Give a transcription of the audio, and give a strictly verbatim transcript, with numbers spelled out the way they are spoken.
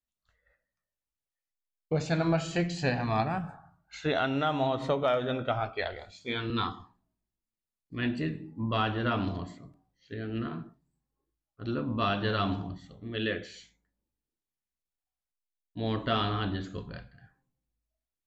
Question number six है हमारा, श्री अन्ना महोत्सव का आयोजन कहाँ किया गया? श्री अन्ना मेन चीज बाजरा महोत्सव, श्री अन्ना मतलब बाजरा महोत्सव, मिलेट्स, मोटा अनाज जिसको कहते हैं।